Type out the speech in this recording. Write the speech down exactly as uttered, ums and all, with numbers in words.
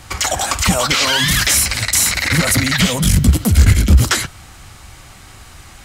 Count me on, watch me go.